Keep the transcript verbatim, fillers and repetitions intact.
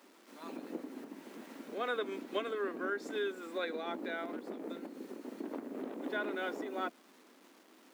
One of the one of the reverses is like locked out or something. Which I don't know. I've seen lots.